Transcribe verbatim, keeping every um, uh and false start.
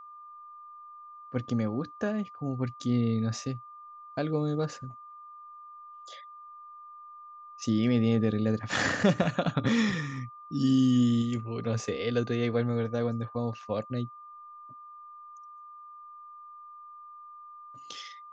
Porque me gusta, es como porque, no sé, algo me pasa. Sí, me tiene terrible atrapado. Y pues, no sé, el otro día igual me acordaba cuando jugamos Fortnite.